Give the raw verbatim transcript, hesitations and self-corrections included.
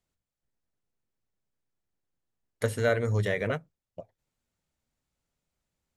दस हजार में हो जाएगा ना?